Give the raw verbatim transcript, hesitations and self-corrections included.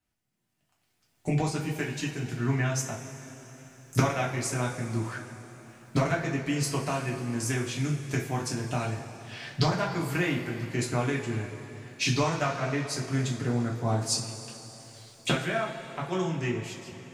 Cum poți să fii fericit într lumea asta? Doar dacă ești sărac în Duh. Doar dacă depinzi total de Dumnezeu și nu de forțele tale. Doar dacă vrei, pentru că este o alegere. Și doar dacă alegi să plângi împreună cu alții. Și aș vrea, acolo unde ești,